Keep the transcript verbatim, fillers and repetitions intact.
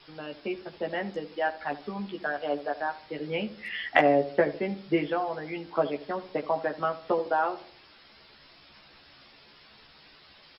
Il m'a écrit cette semaine de Ziad Khaltoum, qui est un réalisateur syrien. Euh, c'est un film qui, déjà, on a eu une projection qui était complètement sold out.